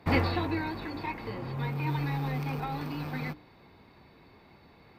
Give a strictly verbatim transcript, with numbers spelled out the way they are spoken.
It's Shelby Rose from Texas. My family and I want to thank all of you for your